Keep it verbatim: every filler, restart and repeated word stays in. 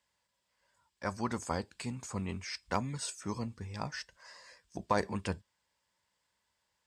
Er wurde weitgehend von den Stammesführern beherrscht, wobei unter